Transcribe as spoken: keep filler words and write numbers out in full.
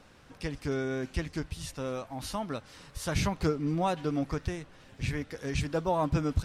quelques, quelques pistes ensemble, sachant que moi, de mon côté, je vais, je vais d'abord un peu me